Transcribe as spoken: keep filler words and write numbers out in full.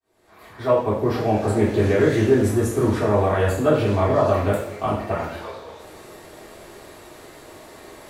Жалпы көші-қон қызметкерлері жедел іздестіру шаралары аясында жиырма бір адамды анықтады.